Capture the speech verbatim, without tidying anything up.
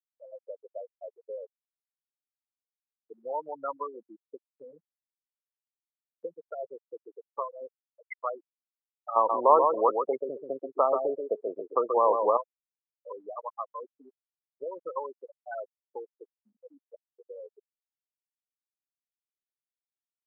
The normal number would be sixteen. Synthesizers such as a Kronos, a Trite, uh, large workstation synthesizers such as a Kurzweil as well, or Yamaha Mochi, those are always going to have full sixteen.